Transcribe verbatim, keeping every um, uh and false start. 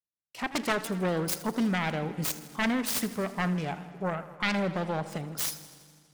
Kappa Delta Rho's open motto is Honor Super Omnia, or Honor Above All Things.